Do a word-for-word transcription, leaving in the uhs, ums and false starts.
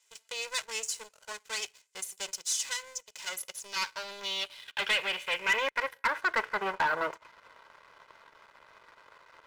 favorite ways to incorporate this vintage trend because it's not only a great way to save money, but it's also good for the environment.